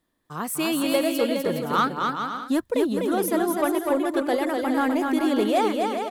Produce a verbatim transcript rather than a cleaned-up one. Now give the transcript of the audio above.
ஆசையே இல்லன்னு சொல்லிட்டு இருந்தான். எப்படி இவ்ளோ செலவு பண்ணி பொண்ணுக்கு கல்யாணம் பண்ணானே தெரியலையே.